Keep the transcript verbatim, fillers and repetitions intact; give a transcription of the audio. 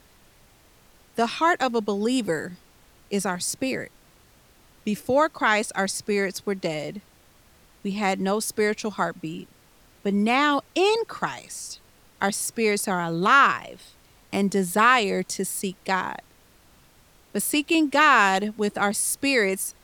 The heart of a believer is our spirit. Before Christ, our spirits were dead. We had no spiritual heartbeat. But now in Christ, our spirits are alive and desire to seek God. But seeking God with our spirits